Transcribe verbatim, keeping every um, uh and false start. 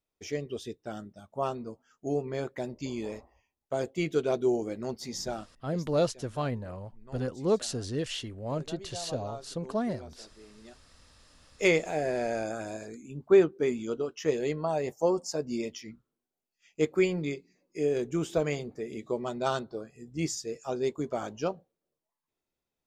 millenovecentosettanta, quando un mercantile partito da dove non si sa. I'm blessed if I know, but it looks as if she wanted to sell some clams. E eh, in quel periodo c'era in mare forza dieci e quindi eh, giustamente il comandante disse all'equipaggio: